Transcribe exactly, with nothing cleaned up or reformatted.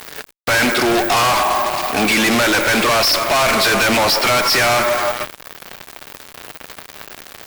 pentru a, în ghilimele, pentru a sparge demonstrația